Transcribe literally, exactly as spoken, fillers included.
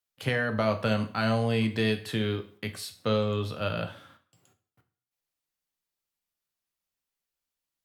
care about them. I only did to expose uh